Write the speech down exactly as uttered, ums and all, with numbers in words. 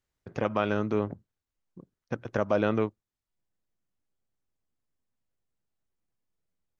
trabalhando, tra- trabalhando,